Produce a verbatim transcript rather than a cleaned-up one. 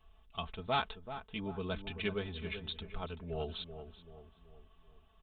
After that, he will be left to gibber his visions to padded walls.